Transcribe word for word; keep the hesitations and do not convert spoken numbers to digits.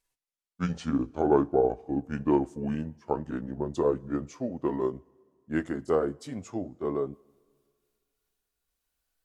并且他来把和平的福音传给你们在远处的人，也给在近处的人。